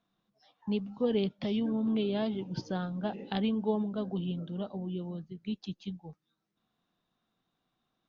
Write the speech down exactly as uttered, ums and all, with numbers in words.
nibwo Leta y'Ubumwe yaje gusanga ari ngombwa guhindura ubuyobozi bw'iki kigo